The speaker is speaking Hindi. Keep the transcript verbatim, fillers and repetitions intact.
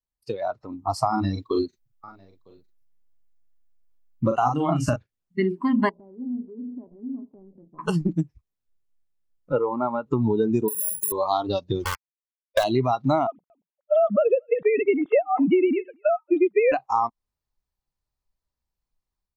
तो यार तुम आसान है बिल्कुल। आसान है बिल्कुल। बता दो आंसर। बिल्कुल बताइए, मैं वेट कर रही हूँ कौन सा। रोना मत, तुम बहुत जल्दी रो जाते हो, हार जाते हो। पहली बात ना, आम